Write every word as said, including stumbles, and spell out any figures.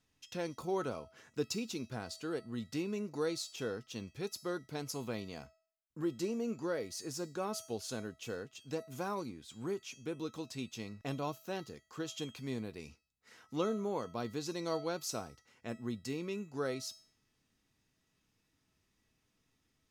Tancordo, the teaching pastor at Redeeming Grace Church in Pittsburgh, Pennsylvania. Redeeming Grace is a gospel-centered church that values rich biblical teaching and authentic Christian community. Learn more by visiting our website at redeeming grace